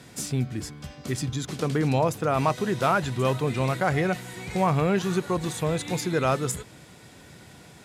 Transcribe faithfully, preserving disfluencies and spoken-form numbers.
simples. Esse disco também mostra a maturidade do Elton John na carreira, com arranjos e produções consideradas